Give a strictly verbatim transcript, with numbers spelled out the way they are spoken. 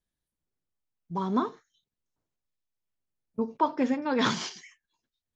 만화? 욕밖에 생각이 안 나.